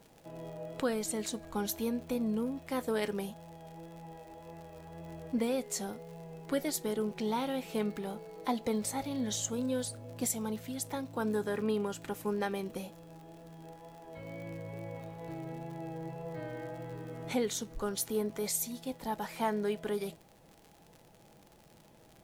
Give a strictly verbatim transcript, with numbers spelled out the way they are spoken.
pues el subconsciente nunca duerme. De hecho, puedes ver un claro ejemplo al pensar en los sueños que se manifiestan cuando dormimos profundamente. El subconsciente sigue trabajando y proyectando